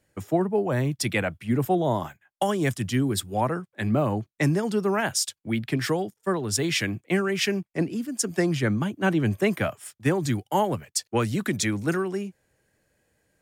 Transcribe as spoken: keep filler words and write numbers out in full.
affordable way to get a beautiful lawn. All you have to do is water and mow, and they'll do the rest. Weed control, fertilization, aeration, and even some things you might not even think of. They'll do all of it, while you can do literally